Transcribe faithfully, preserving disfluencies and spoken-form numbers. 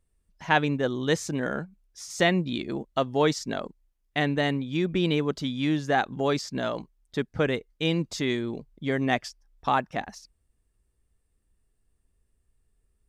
having the listener send you a voice note and then you being able to use that voice note to put it into your next podcast.